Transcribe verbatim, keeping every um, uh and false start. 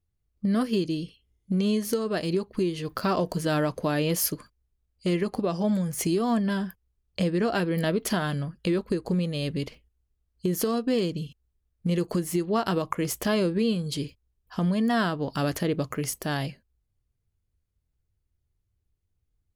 Nohiri n'eizooba ery'okwijuka okuzaarwa kwa Yesu eririkubaho omu nsi yoona ebiro abiri na bitaano eby'okwikumi n'ebiri. Eizooba eri nirikuzibwa abakristaayo baingi hamwe n'abo abatari bakristaayo.